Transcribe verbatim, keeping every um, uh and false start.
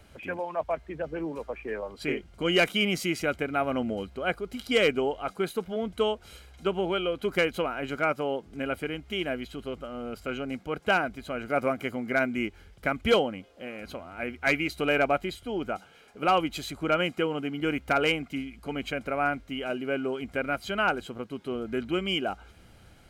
Faceva una partita per uno, facevano. Sì, sì. Con Iachini sì, si alternavano molto. Ecco, ti chiedo a questo punto, dopo quello, tu che insomma hai giocato nella Fiorentina, hai vissuto uh, stagioni importanti, insomma hai giocato anche con grandi campioni, eh, insomma hai, hai visto l'era Batistuta. Vlahovic sicuramente è uno dei migliori talenti come centravanti a livello internazionale, soprattutto del duemila.